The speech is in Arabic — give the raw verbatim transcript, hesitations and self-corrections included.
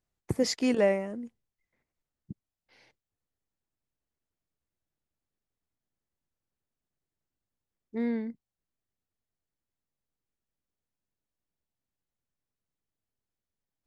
تشكيلة يعني. امم.